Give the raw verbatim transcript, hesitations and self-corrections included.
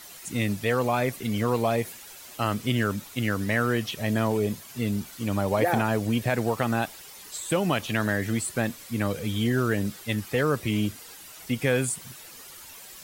in their life, in your life, um, in your in your marriage. I know in, in you know, my wife yeah. and I, we've had to work on that so much in our marriage. We spent, you know, a year in, in therapy because